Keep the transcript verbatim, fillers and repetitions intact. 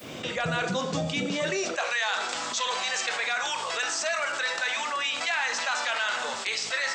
Ganar con tu quinielita real. Solo tienes que pegar uno del cero al treinta y uno y ya estás ganando. Estrés